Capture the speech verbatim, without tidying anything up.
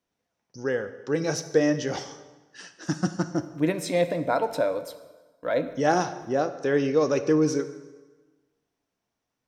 Rare. Bring us Banjo. We didn't see anything Battletoads, right? Yeah, yeah. There you go. Like there was a